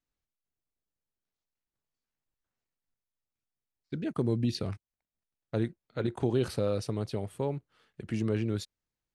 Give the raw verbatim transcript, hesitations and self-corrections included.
C'est bien comme hobby ça. Aller, aller courir, ça, ça maintient en forme. Et puis j'imagine aussi.